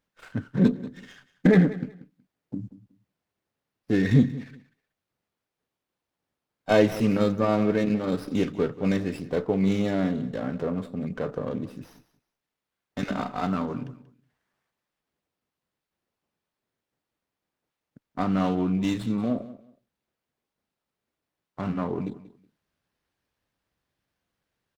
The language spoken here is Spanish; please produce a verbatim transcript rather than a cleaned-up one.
Sí. Ahí sí nos da hambre y nos- y el cuerpo necesita comida y ya entramos como en catabolisis, en a- anabol- anabolismo, anabólico.